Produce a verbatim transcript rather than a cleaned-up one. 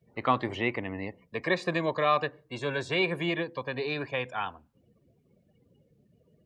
Ik kan het u verzekeren, meneer. De Christendemocraten die zullen zegevieren tot in de eeuwigheid. Amen.